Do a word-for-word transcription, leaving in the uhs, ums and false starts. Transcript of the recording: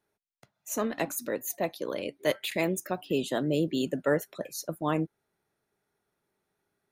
Some experts speculate that Transcaucasia may be the birthplace of wine.